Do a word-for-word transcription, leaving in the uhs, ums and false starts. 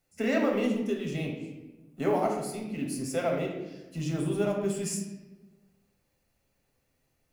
extremamente inteligente. Eu acho assim, querido, sinceramente, que Jesus era uma pessoa